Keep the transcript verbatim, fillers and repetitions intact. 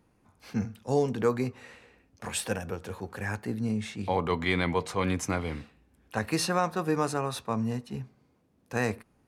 Hm, Hound Dogy, proč jste nebyl trochu kreativnější? O Dogy nebo co, nic nevím. Taky se vám to vymazalo z paměti? To je